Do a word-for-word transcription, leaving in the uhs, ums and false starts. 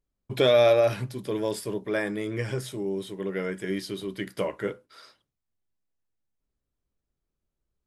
Tutta la- tutto il vostro planning su, su quello che avete visto su TikTok.